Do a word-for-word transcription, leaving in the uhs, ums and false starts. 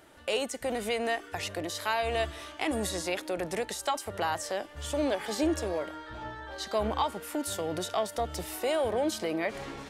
eten kunnen vinden, waar ze kunnen schuilen en hoe ze zich door de drukke stad verplaatsen zonder gezien te worden. Ze komen af op voedsel, dus als dat te veel rondslingert,